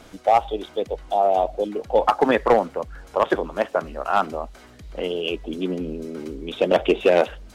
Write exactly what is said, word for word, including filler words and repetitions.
di passo rispetto a, quello, a come è pronto, però secondo me sta migliorando e quindi mi, mi sembra che sia